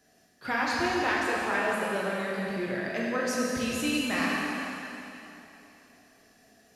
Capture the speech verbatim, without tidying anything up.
CrashPlan backs up files that live on your computer and works with P C, Mac,